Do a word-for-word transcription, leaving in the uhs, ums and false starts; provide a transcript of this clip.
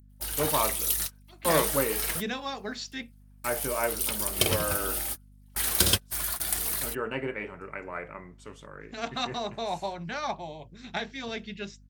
Go positive. Okay. Oh, wait. You know what? We're stick... I feel I was, I'm wrong. You are... Oh, you're a negative eight hundred. I lied. I'm so sorry. Oh, no. I feel like you just